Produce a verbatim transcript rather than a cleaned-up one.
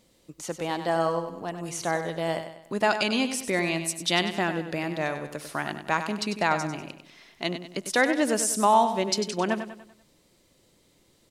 It's a bando when we started it. Without any experience, Jen founded Bando with a friend back in two thousand eight. And it started as a small vintage one of